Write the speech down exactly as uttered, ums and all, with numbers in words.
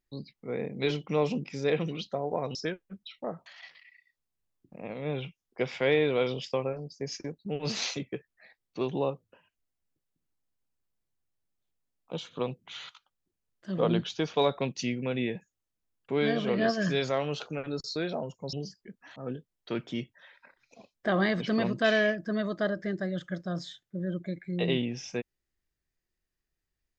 Tipo, é, mesmo que nós não quisermos estar lá no centro, pá. É mesmo. Cafés, vais a restaurantes, tem sempre música. De todo lado. Mas pronto. Tá Olha, bom. gostei de falar contigo, Maria. É, Pois, olha, se obrigada. quiseres dar umas recomendações, há uns com música. Olha, estou aqui. Está bem, eu Mas também vou pronto. estar a, também vou estar atenta aí aos cartazes para ver o que é É que. isso, é